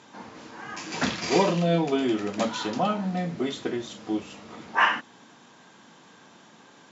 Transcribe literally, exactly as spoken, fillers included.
Горные лыжи, максимальный быстрый спуск.